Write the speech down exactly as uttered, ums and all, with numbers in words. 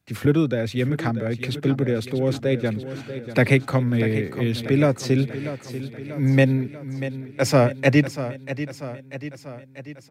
de flyttede deres hjemmekampe og ikke kan spille på deres store stadion. Der kan ikke komme, der kan ikke komme øh, spillere til. Men, men altså, er det... Er det, er det, er det